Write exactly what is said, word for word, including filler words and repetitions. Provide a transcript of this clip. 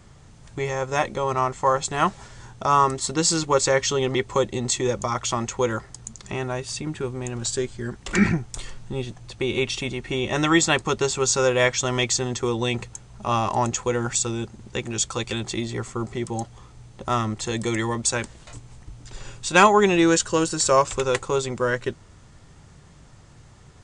we have that going on for us now. Um, so this is what's actually going to be put into that box on Twitter. And I seem to have made a mistake here. I need it to be H T T P. And the reason I put this was so that it actually makes it into a link uh, on Twitter, so that they can just click it and it's easier for people um, to go to your website. So now what we're going to do is close this off with a closing bracket.